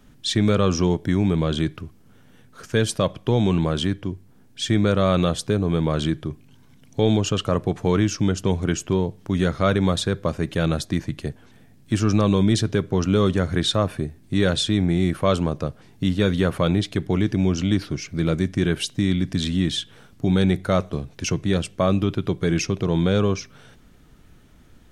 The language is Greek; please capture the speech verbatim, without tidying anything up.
σήμερα ζωοποιούμε μαζί Του. Χθες θα πτώμουν μαζί Του, σήμερα ανασταίνομαι μαζί Του. Όμως ας καρποφορήσουμε στον Χριστό που για χάρη μας έπαθε και αναστήθηκε. Ίσως να νομίσετε πως λέω για χρυσάφι ή ασήμι ή υφάσματα ή για διαφανείς και πολύτιμους λίθους, δηλαδή τη ρευστή ύλη της γης που μένει κάτω, της οποίας πάντοτε το περισσότερο μέρος